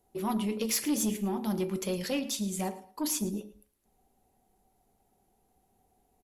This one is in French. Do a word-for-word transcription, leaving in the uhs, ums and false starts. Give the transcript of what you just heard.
Vendu exclusivement dans des bouteilles réutilisables consignées.